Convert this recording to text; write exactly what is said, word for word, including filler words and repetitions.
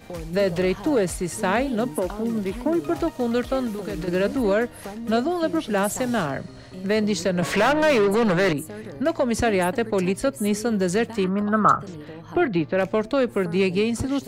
dhe drejtuesi i saj në popull ndikoi për të kundërtën duke degraduar në dhunë dhe përplasje me armë. Vendi ishte në flar nga jugu në veri. Në komisariate policët nisën dezertimin në mas. Përdit raportoi për djegje institucionale